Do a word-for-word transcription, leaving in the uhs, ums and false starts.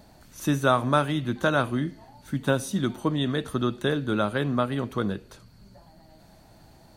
César-Marie de Talaru fut ainsi le premier maître d'hôtel de la reine Marie-Antoinette.